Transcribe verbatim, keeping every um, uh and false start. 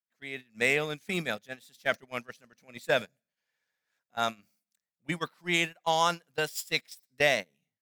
created male and female, Genesis chapter one, verse number twenty-seven. Um, we were created on the sixth day.